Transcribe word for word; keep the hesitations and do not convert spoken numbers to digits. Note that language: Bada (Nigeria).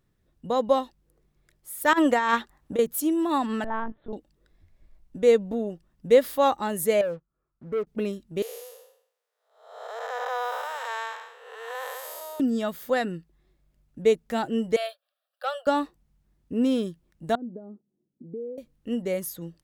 Bobo sanga betimọ mlantu bebu befo ọnzẹ bekpli be nyiọnfuẹm bekan ndẹ kọngọn ni dọndọn be ndẹnsu.